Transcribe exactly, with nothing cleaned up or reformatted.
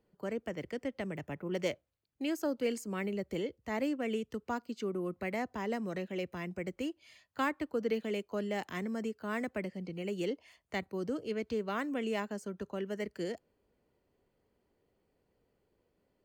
குறைப்பதற்கு திட்டமிடப்பட்டுள்ளது. New south Wales மாநிலத்தில் தரைவழி துப்பாக்கிச்சூடு உட்பட பல முறைகளை பயன்படுத்தி காட்டுக் குதிரைகளை கொல்ல அனுமதி காணப்படுகின்ற நிலையில் தற்போது இவற்றை வான்வழியாக சுட்டுக் கொள்வதற்கு